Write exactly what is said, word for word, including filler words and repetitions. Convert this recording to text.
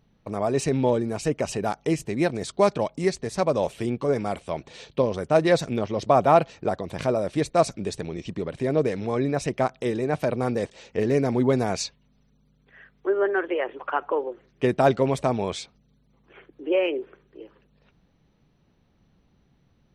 Carnavales en Molina Seca será este viernes cuatro y este sábado cinco de marzo. Todos los detalles nos los va a dar la concejala de fiestas de este municipio berciano de Molina Seca, Elena Fernández. Elena, muy buenas. Muy buenos días, Jacobo. ¿Qué tal? ¿Cómo estamos? Bien.